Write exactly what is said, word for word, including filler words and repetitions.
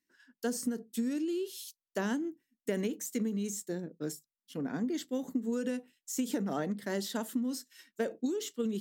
dass natürlich dann der nächste Minister, was schon angesprochen wurde, sich einen neuen Kreis schaffen muss, weil ursprünglich